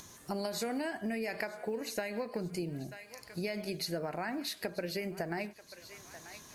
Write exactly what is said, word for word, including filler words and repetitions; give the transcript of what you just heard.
En la zona no hi ha cap curs d'aigua continu, hi ha llits de barrancs que presenten aigua.